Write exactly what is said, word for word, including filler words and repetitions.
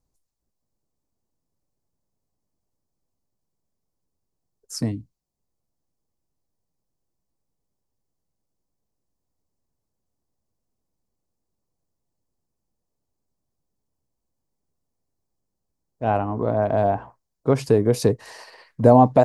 Sim. Caramba, é, é. Gostei, gostei. Dá uma